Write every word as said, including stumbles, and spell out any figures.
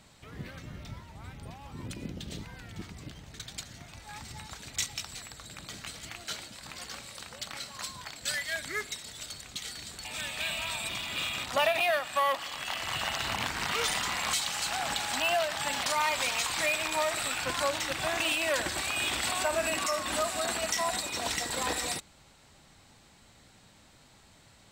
Let him hear it, folks. Neil has been driving and training horses for close to thirty years. Some of his most noteworthy accomplishments are driving